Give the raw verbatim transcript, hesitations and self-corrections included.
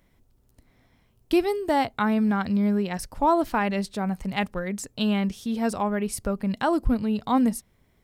Given that I am not nearly as qualified as Jonathan Edwards, and he has already spoken eloquently on this,